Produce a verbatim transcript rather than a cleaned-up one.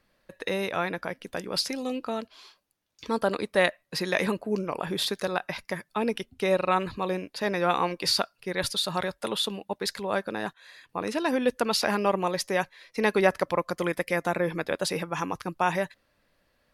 että ei aina kaikki tajua silloinkaan. Mä oon tainnut itse sille ihan kunnolla hyssytellä ehkä ainakin kerran. Mä olin Seinäjoen A M Kissa kirjastossa harjoittelussa mun opiskeluaikana ja mä olin siellä hyllyttämässä ihan normaalisti ja siinä kun jätkäporukka tuli tekemään jotain ryhmätyötä siihen vähän matkan päähän.